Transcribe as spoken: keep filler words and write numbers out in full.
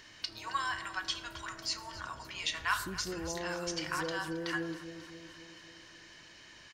Junge, innovative Produktion europäischer Nachwuchskünstler aus Theater, Tanzen.